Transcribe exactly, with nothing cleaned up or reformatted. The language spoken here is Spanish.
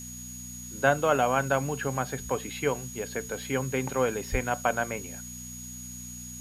dando a la banda mucho más exposición y aceptación dentro de la escena panameña.